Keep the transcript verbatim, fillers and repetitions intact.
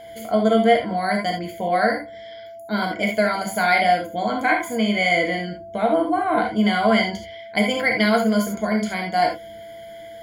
a little bit more than before. Um, if they're on the side of, well, I'm vaccinated and blah, blah, blah, you know, and I think right now is the most important time that